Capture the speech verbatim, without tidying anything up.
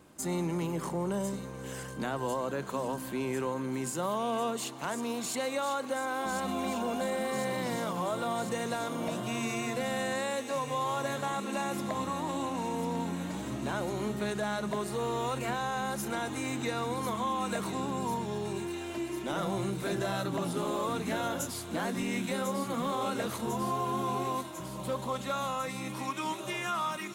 سین میخونه نوار کافی رو میذاش همیشه یادم میمونه. حالا دلم میگیره دوباره قبل از غروب، نه اون پدر بزرگ هست نه دیگه اون حال خوب، نه اون پدر بزرگ هست نه دیگه اون حال خوب. تو کجایی کدوم دیاری